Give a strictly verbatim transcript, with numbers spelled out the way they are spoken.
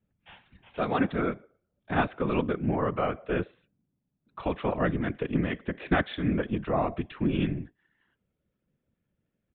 So I wanted to ask a little bit more about this cultural argument that you make, the connection that you draw between